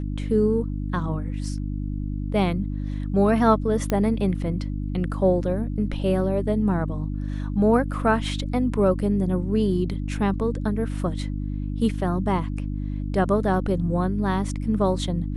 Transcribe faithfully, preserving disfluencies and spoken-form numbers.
Two hours. Then, more helpless than an infant, and colder and paler than marble, more crushed and broken than a reed trampled underfoot, he fell back, doubled up in one last convulsion,